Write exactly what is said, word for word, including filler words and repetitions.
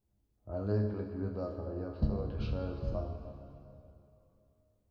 олег ликвидатор я все решаю сам